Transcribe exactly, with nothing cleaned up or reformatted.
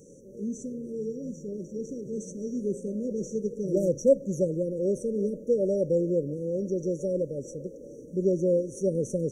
İnsanlara yavaş yavaş yaşarken saygı göstermeye başladık yani. Ya çok güzel yani Oğuzhan'ın yaptığı olaya bayılıyorum. Yani önce cezayla başladık. Bu gece size